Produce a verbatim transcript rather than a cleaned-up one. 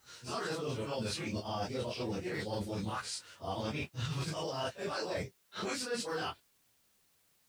Not for those who are on the stream, uh, here's what show Imperial Long Void Max uh, on me. Oh, uh, hey, by the way, coincidence or not?